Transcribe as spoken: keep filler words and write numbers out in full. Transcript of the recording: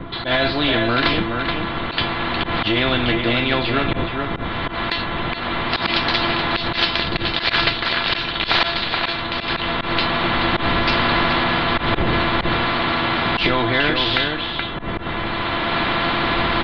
Basley emerging. Jalen McDaniels rookie. Joe Harris.